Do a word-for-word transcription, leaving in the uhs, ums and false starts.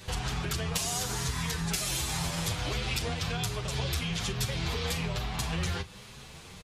than they are here tonight. Waiting right now for the Hokies to take the wheel.